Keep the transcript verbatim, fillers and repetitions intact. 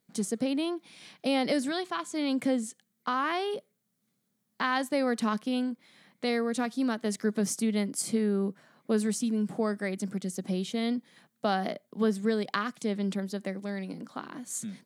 dissipating. And it was really fascinating because I, as they were talking, they were talking about this group of students who was receiving poor grades in participation, but was really active in terms of their learning in class. Hmm.